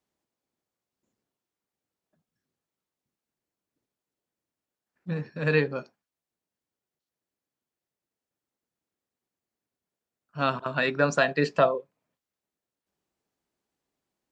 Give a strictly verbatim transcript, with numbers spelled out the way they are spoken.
अरे वाह! हाँ, हाँ, हाँ, एकदम साइंटिस्ट था वो।